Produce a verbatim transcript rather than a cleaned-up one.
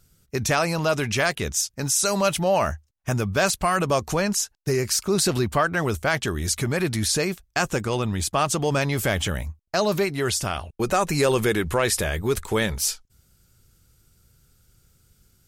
Italian leather jackets, and so much more. And the best part about Quince, they exclusively partner with factories committed to safe, ethical, and responsible manufacturing. Elevate your style without the elevated price tag with Quince.